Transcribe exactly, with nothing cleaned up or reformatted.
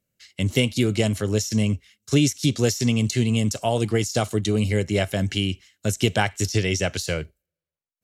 And thank you again for listening. Please keep listening and tuning in to all the great stuff we're doing here at the F M P. Let's get back to today's episode.